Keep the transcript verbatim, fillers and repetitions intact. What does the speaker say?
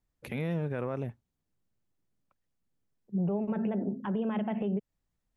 रखेंगे घर वाले। दो मतलब अभी हमारे पास एक भी